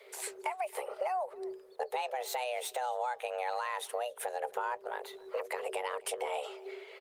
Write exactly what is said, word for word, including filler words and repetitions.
Everything new. The papers say you're still working your last week for the department. I've got to get out today.